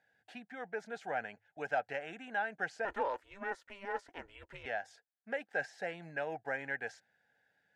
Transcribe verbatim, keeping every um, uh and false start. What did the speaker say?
Keep your business running with up to eighty-nine percent off U S P S and U P S. Make the same no-brainer decision.